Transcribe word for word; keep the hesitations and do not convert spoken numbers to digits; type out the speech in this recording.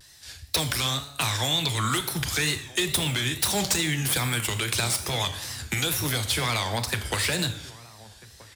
Temps plein à rendre, le couperet est tombé, trente et une fermetures de classe pour neuf ouvertures à la rentrée prochaine.